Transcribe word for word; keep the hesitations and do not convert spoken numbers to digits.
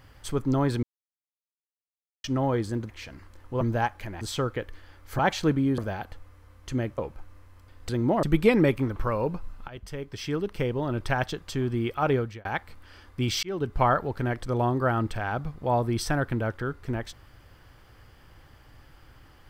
with noise noise induction. Well, from that connect the circuit will actually be used for that to make probe. Using more to begin making the probe, I take the shielded cable and attach it to the audio jack. The shielded part will connect to the long ground tab, while the center conductor connects